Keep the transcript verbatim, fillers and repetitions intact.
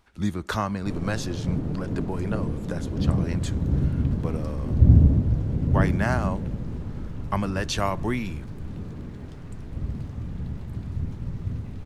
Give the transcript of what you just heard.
leave a comment, leave a message, and let the boy know if that's what y'all into. But uh, right now, I'm gonna let y'all breathe.